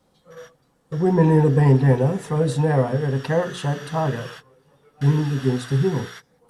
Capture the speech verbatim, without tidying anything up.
A woman in a bandana throws an arrow at a carrot-shaped target looming against a hill.